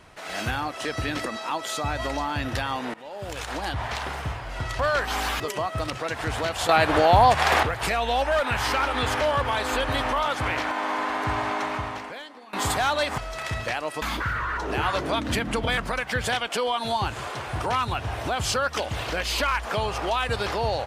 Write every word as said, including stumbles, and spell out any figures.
And now tipped in from outside the line down low. It went. First, the puck on the Predators' left side wall. Raquel over, and a shot on the score by Sidney Crosby. Penguins tally. Battle for. Now the puck tipped away, and Predators have a two on one. Granlund, left circle. The shot goes wide of the goal.